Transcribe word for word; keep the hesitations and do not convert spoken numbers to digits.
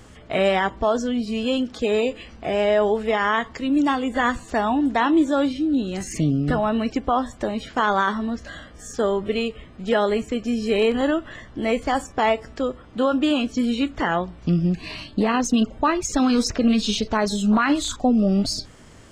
É, após um dia em que é, houve a criminalização da misoginia. Sim. Então é muito importante falarmos sobre violência de gênero nesse aspecto do ambiente digital. Uhum. Yasmin, quais são aí os crimes digitais os mais comuns